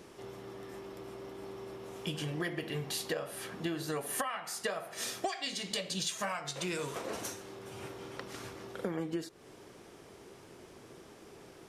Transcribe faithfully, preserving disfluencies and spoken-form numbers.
You can rip it and stuff. Do his little frog stuff. What is it that these frogs do? Let me just...